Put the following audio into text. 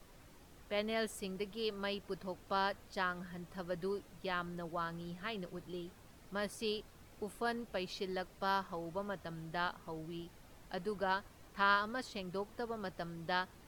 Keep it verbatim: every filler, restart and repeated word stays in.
ꯄꯦꯅꯦꯜꯁꯤꯡꯗꯒꯤ ꯃꯩ ꯄꯨꯊꯣꯛꯄ ꯆꯥꯡ ꯍꯟꯊꯕꯗꯨ ꯌꯥꯝꯅ ꯋꯥꯡꯢ ꯍꯥꯏꯅ ꯎꯠꯂꯤ, ꯃꯁꯤ ꯎꯐꯟ ꯄꯩꯁꯤꯜꯂꯛꯄ ꯍꯧꯕ ꯃꯇꯝꯗ ꯍꯧꯢ ꯑꯗꯨꯒ ꯊꯥ ꯑꯃ ꯁꯦꯡꯗꯣꯛꯇꯕ ꯃꯇꯝꯗ